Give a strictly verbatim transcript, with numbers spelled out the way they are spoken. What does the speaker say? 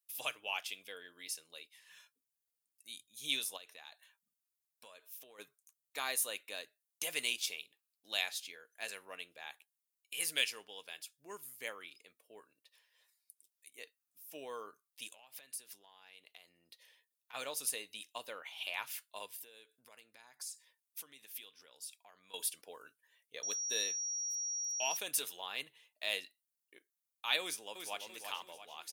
fun watching very recently. He, he was like that. But for guys like uh, Devin Achane last year as a running back, his measurable events were very important for the offensive line, and I would also say the other half of the running backs. For me, the field drills are most important. Yeah, with the offensive line, as I always loved always watching loved the watching combo watching blocks.